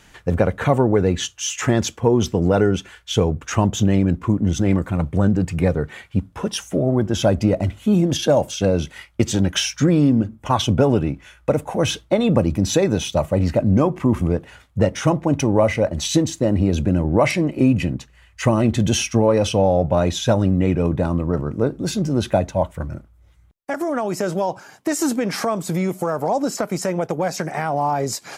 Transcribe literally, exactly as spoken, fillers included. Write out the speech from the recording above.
They've got a cover where they transpose the letters so Trump's name and Putin's name are kind of blended together. He puts forward this idea, and he himself says it's an extreme possibility. But of course, anybody can say this stuff, right? He's got no proof of it, that Trump went to Russia, and since then he has been a Russian agent trying to destroy us all by selling NATO down the river. L- listen to this guy talk for a minute. Everyone always says, well, this has been Trump's view forever. All this stuff he's saying about the Western allies